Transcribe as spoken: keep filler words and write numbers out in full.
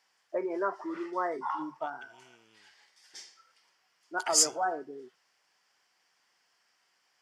ɛne na kuri mu ayɛ din pa na awe hɔ ayɛ den